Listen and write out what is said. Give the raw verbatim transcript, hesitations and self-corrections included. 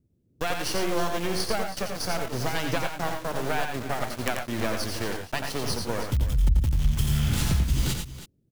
Glad to show you all the new stuff. Check us out at design dot com for all the rad new products we got for you guys this year. Thanks for the support.